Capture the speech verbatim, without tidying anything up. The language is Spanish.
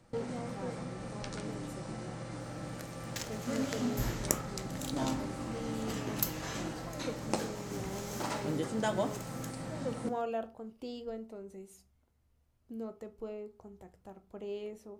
언제 쓴다고? No como hablar contigo, entonces no te puede contactar por eso.